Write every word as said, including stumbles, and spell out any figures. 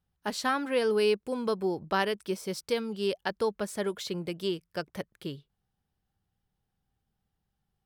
Assam railway ꯄꯨꯝꯕꯕꯨ ꯚꯥꯔꯠꯀꯤ ꯁꯤꯁꯇꯦꯝꯒꯤ ꯑꯇꯣꯞꯄ ꯁꯔꯨꯛꯁꯤꯡꯗꯒꯤ ꯀꯛꯊꯠꯈꯤ꯫